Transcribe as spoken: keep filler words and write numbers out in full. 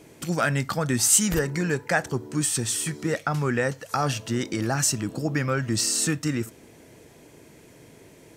trouve un écran de six virgule quatre pouces Super AMOLED H D et là c'est le gros bémol de ce téléphone.